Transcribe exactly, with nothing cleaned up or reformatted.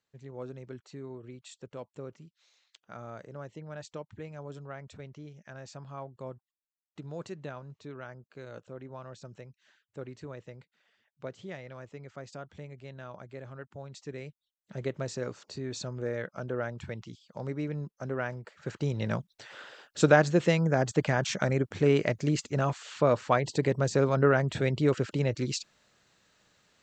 wasn't able to reach the top thirty. Uh, you know, I think when I stopped playing, I was in rank twenty, and I somehow got demoted down to rank uh, thirty-one or something, thirty-two, I think. But yeah, you know, I think if I start playing again now, I get one hundred points today. I get myself to somewhere under rank twenty, or maybe even under rank fifteen, you know. So that's the thing, that's the catch. I need to play at least enough uh, fights to get myself under rank twenty or fifteen at least.